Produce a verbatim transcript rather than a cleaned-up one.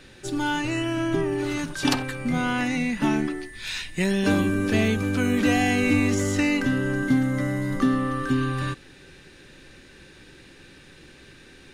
Smile, you took my heart, yellow paper daisy.